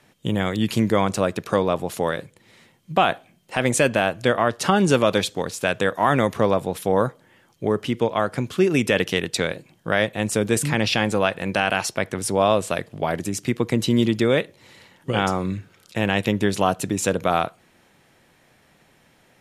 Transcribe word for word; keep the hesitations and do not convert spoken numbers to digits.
you know, you can go onto like the pro level for it. But having said that, there are tons of other sports that there are no pro level for, where people are completely dedicated to it, right? And so this mm-hmm. kind of shines a light in that aspect as well. It's like, why do these people continue to do it? Right. Um, and I think there's a lot to be said about